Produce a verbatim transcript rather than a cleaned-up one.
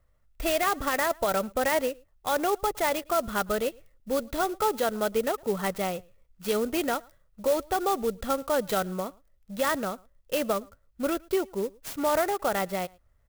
ଥେରାଭାଡା ପରମ୍ପରାରେ ଅନୌପଚାରିକ ଭାବରେ ବୁଦ୍ଧଙ୍କ ଜନ୍ମଦିନ କୁହାଯାଏ, ଯେଉଁଦିନ ଗୌତମ ବୁଦ୍ଧଙ୍କ ଜନ୍ମ, ଜ୍ଞାନ ଏବଂ ମୃତ୍ୟୁକୁ ସ୍ମରଣ କରାଯାଏ ।